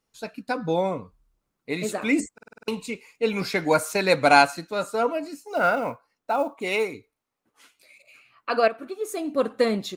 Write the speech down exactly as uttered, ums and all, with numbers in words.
isso aqui tá bom. Ele Exato. explicitamente, ele não chegou a celebrar a situação, mas disse, não, tá ok. Agora, por que isso é importante